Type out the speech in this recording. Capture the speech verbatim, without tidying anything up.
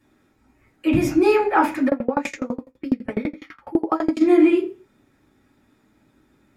It is named after the Washoe people who originally